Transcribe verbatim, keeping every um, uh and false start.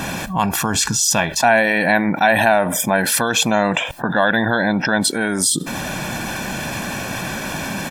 on first sight. I and I have my first note regarding her entrance is